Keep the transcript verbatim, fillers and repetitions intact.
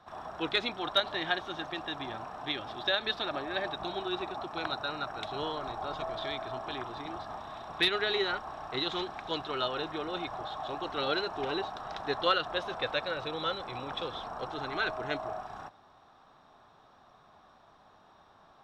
¿Por qué es importante dejar estas serpientes vivas? Ustedes han visto, la mayoría de la gente, todo el mundo dice que esto puede matar a una persona y toda esa cuestión y que son peligrosísimos, pero en realidad ellos son controladores biológicos, son controladores naturales de todas las pestes que atacan al ser humano y muchos otros animales. Por ejemplo,